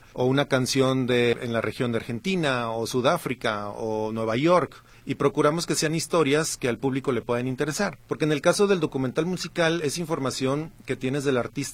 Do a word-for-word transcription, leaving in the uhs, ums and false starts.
o una canción de en la región de Argentina o Sudáfrica o Nueva York, y procuramos que sean historias que al público le puedan interesar, porque en el caso del documental musical es información que tienes del artista